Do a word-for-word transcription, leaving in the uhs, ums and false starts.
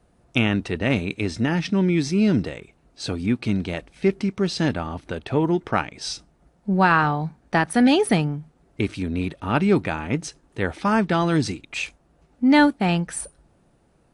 And today is National Museum Day, so you can get fifty percent off the total price. Wow, that's amazing. If you need audio guides, they're five dollars each. No, thanks.